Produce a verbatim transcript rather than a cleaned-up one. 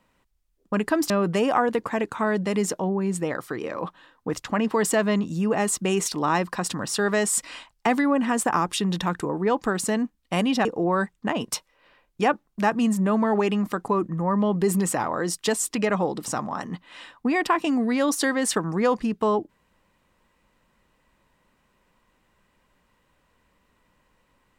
When it comes to, they are the credit card that is always there for you. With twenty-four seven U S-based live customer service, everyone has the option to talk to a real person anytime or night. Yep, that means no more waiting for, quote, normal business hours just to get a hold of someone. We are talking real service from real people.